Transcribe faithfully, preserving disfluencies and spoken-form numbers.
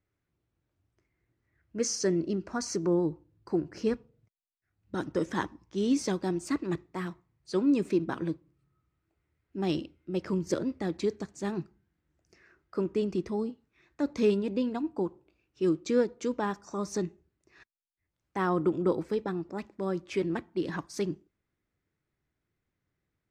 Mission Impossible, khủng khiếp. Bọn tội phạm ký dao găm sát mặt tao, giống như phim bạo lực. Mày, mày không giỡn tao chứ tặc răng. Không tin thì thôi, tao thề như đinh đóng cột, hiểu chưa chú ba Clausen? Tao đụng độ với băng Black Boy chuyên bắt đĩa học sinh.